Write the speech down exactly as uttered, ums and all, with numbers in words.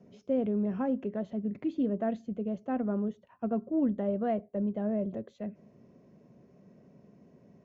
Ministeerium ja haigekassa küll küsivad arstide käest arvamust, aga kuulda ei võeta, mida öeldakse.